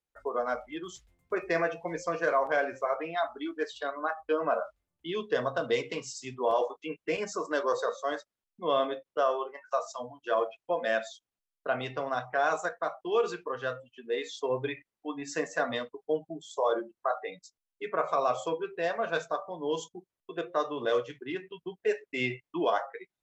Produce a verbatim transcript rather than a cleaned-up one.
coronavírus foi tema de comissão geral realizada em abril deste ano na Câmara. E o tema também tem sido alvo de intensas negociações no âmbito da Organização Mundial de Comércio. Tramitam na Casa quatorze projetos de lei sobre o licenciamento compulsório de patentes. E para falar sobre o tema, já está conosco o deputado Léo de Brito, do P T do Acre.